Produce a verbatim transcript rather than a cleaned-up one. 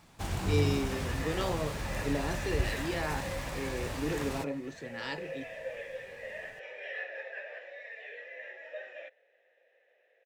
Eh, bueno, el avance de la I A, eh, yo creo que lo va a revolucionar y